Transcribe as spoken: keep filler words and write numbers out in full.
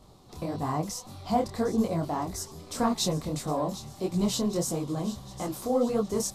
airbags, head curtain airbags, traction control, ignition disabling, and four-wheel disc